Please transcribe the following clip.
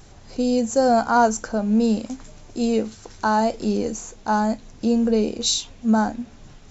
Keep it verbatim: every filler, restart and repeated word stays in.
He then asked me if I is an Englishman.